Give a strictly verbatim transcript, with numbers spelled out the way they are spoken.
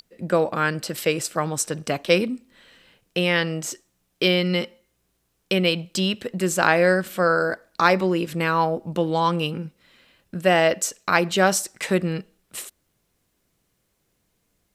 go on to face for almost a decade. And in, in a deep desire for, I believe now, belonging, that I just couldn't